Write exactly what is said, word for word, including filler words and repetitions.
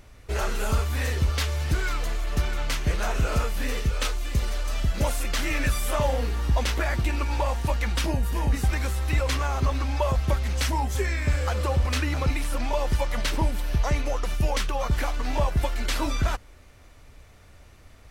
And I love it, and I love it. Once again it's on, I'm back in the motherfucking booth. These niggas still lying, I'm the motherfucking truth. I don't believe I need some motherfucking proof. I ain't want the four door, I cop the motherfucking coupe.